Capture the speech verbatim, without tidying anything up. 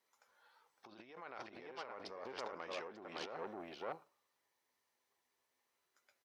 Podríem anar a Figueres abans de la festa major, Lluïsa?